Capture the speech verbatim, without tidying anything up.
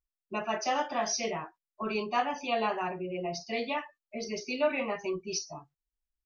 La fachada trasera, orientada hacia el adarve de la estrella, es de estilo renacentista.